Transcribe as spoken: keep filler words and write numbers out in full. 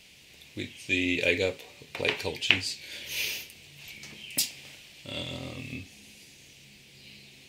with the agar plate cultures. Um,